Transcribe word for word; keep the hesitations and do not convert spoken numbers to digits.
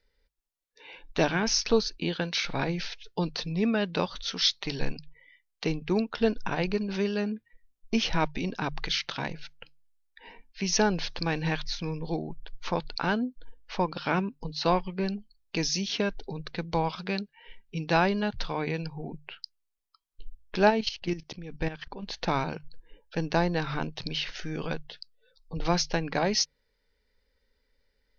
der rastlos irrend schweift und nimmer doch zu stillen, den dunklen Eigenwillen, ich hab ihn abgestreift. Wie sanft mein Herz nun ruht, fortan vor Gram und Sorgen, gesichert und geborgen in deiner treuen Hut. Gleich gilt mir Berg und Tal, wenn deine Hand mich führet, und was dein Geist